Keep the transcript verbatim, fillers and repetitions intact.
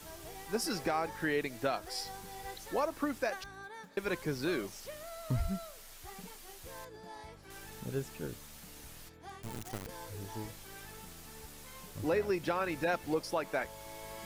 This is God creating ducks. Waterproof that ch- give it a kazoo. That is true. Lately, Johnny Depp looks like that